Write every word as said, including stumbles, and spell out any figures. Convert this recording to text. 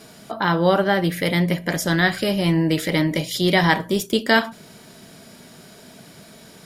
aborda diferentes personajes en diferentes giras artísticas.